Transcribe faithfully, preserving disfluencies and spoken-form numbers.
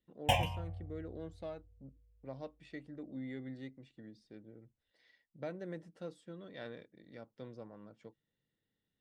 Orada sanki böyle on saat rahat bir şekilde uyuyabilecekmiş gibi hissediyorum. Ben de meditasyonu yani yaptığım zamanlar çok